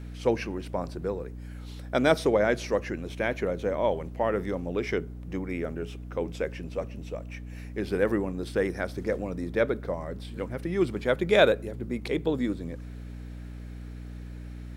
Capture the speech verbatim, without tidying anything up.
social responsibility. And that's the way I'd structure it in the statute. I'd say, oh, and part of your militia duty under code section such and such is that everyone in the state has to get one of these debit cards. You don't have to use it, but you have to get it. You have to be capable of using it.